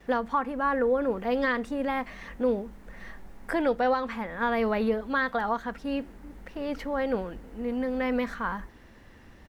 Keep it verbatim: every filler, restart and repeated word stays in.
แล้วพอที่บ้านรู้ว่าหนูได้งานที่แรกหนูคือหนูไปวางแผนอะไรไว้เยอะมากแล้วอะค่ะพี่พี่ช่วยหนูนิดนึงได้ไหมคะ